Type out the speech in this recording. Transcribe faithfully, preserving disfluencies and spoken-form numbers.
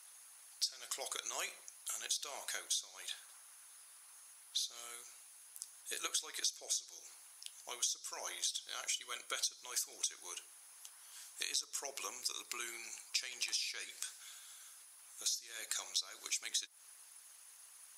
ten o'clock at night and it's dark outside. So it looks like it's possible. I was surprised. It actually went better than I thought it would. It is a problem that the balloon changes shape as the air comes out, which makes it